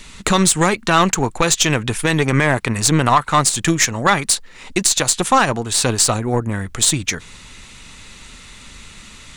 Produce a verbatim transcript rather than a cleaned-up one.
comes right down to a question of defending Americanism and our constitutional rights, it's justifiable to set aside ordinary procedure.